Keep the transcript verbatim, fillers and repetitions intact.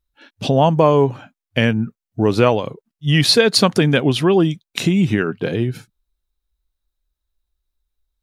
Palumbo and Rosello. You said something that was really key here, Dave.